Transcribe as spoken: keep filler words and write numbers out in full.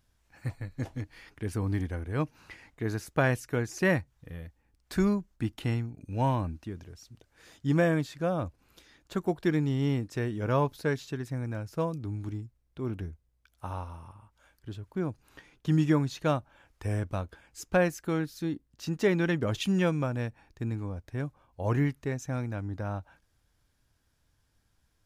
그래서 오늘이라 그래요. 그래서 스파이스 걸스의 예, Two Became One 띄워드렸습니다. 이마영 씨가 첫 곡 들으니 제 열아홉 살 시절이 생각나서 눈물이 또르르. 아, 그러셨고요. 김희경 씨가 대박. 스파이스 걸스 진짜 이 노래 몇십 년 만에 듣는 것 같아요. 어릴 때 생각납니다.